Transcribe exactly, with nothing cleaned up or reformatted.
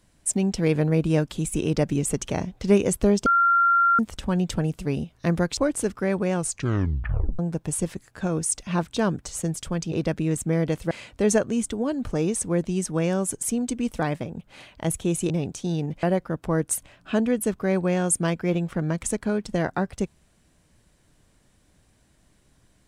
Listening to Raven Radio, K C A W Sitka. Today is Thursday, twenty twenty-three. I'm Brooke. Reports of gray whales along the Pacific coast have jumped since twenty A W's Meredith. There's at least one place where these whales seem to be thriving. As K C nineteen, Reddick reports hundreds of gray whales migrating from Mexico to their Arctic